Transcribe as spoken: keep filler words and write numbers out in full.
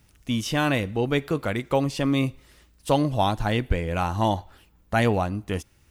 而且呢，无要搁甲你讲什么中华台北啦吼，台湾就